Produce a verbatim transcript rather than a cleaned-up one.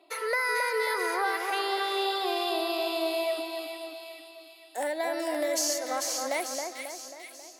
ألم نشرح لك